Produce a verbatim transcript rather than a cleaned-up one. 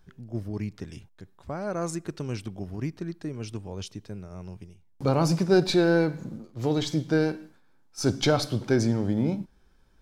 говорители. Каква е разликата между говорителите и между водещите на новини? Разликата е, че водещите са част от тези новини,